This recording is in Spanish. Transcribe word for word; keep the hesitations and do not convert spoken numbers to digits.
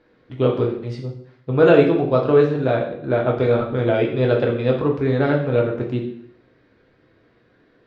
Película buenísima. Yo me la vi como cuatro veces, la, la, apenas me la vi, me la terminé por primera vez, me la repetí.